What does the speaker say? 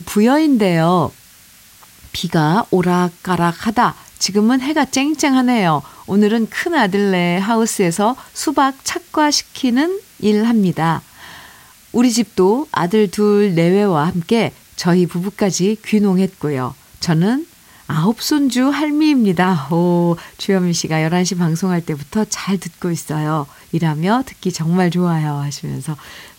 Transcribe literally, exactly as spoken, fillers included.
부여인데요. 비가 오락가락하다. 지금은 해가 쨍쨍하네요. 오늘은 큰아들네 하우스에서 수박 착과시키는 일 합니다. 우리 집도 아들 둘 내외와 함께 저희 부부까지 귀농했고요. 저는 아홉 손주 할미입니다. 오, 주현미 씨가 열한 시 방송할 때부터 잘 듣고 있어요. 일하며 듣기 정말 좋아요 하시면서